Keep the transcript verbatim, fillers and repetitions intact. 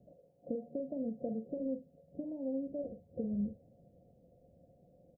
Respeto a mis tradiciones sumamente este,